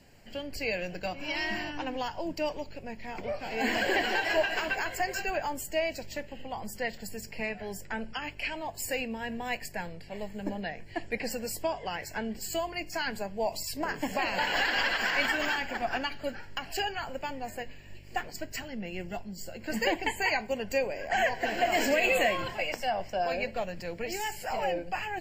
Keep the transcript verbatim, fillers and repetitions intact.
done to you, and they go, yeah. And I'm like, oh, don't look at me, I can't look at you. But I, I tend to do it on stage. I trip up a lot on stage because there's cables, and I cannot see my mic stand for love nor money because of the spotlights. And so many times I've walked smack bang into the microphone, and I could, I turn around to the band and I say, thanks for telling me you're rotten, because they can see I'm going to do it. I'm not going to just waiting for yourself, though. Well, you've got to do, but it's you so embarrassing.